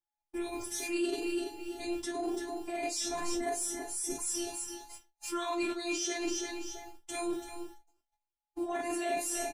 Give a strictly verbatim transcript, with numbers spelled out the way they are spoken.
Root three into two x minus six from equation two. What is x?